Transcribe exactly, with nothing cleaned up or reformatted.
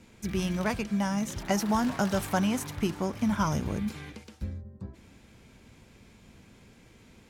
being recognized as one of the funniest people in Hollywood.